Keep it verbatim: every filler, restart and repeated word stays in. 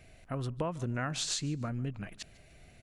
I was above the Nares Sea by midnight.